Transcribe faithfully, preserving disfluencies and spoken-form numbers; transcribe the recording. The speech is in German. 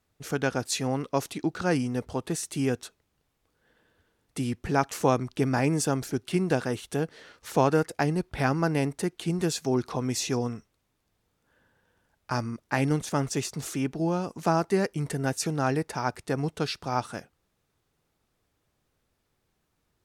Föderation auf die Ukraine protestiert. Die Plattform Gemeinsam für Kinderrechte fordert eine permanente Kindeswohlkommission. Am einundzwanzigsten Februar war der Internationale Tag der Muttersprache.